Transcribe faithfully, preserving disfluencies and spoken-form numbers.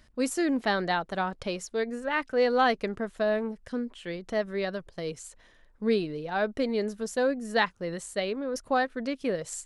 We soon found out that our tastes were exactly alike in preferring the country to every other place. Really, our opinions were so exactly the same it was quite ridiculous.